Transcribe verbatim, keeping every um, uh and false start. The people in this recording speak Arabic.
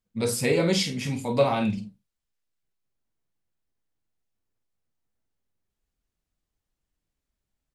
بس هي مش مش المفضله عندي.